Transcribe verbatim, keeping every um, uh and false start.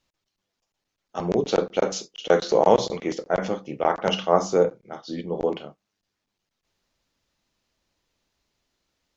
Am Mozartplatz steigst du aus und gehst einfach die Wagnerstraße nach Süden runter.